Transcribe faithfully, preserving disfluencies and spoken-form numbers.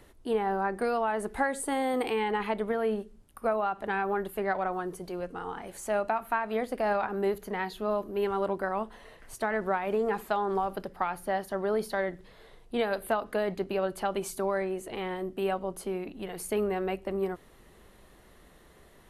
You know, I grew a lot as a person, and I had to really grow up, and I wanted to figure out what I wanted to do with my life. So about five years ago, I moved to Nashville, me and my little girl, started writing. I fell in love with the process. I really started, you know, it felt good to be able to tell these stories and be able to, you know, sing them, make them, you know.